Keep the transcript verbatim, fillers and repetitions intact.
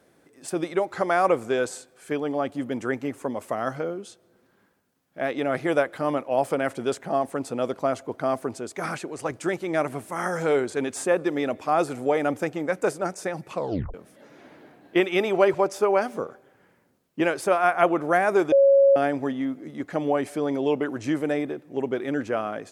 so that you don't come out of this feeling like you've been drinking from a fire hose. Uh, you know, I hear that comment often after this conference and other classical conferences. Gosh, it was like drinking out of a fire hose, and it's said to me in a positive way, and I'm thinking, that does not sound positive in any way whatsoever. You know, so I, I would rather this time where you, you come away feeling a little bit rejuvenated, a little bit energized,